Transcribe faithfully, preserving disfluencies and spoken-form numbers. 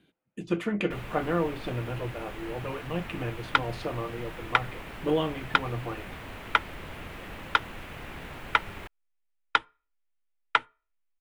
It's a trinket of primarily sentimental value, although it might command a small sum on the open market, belonging to one of my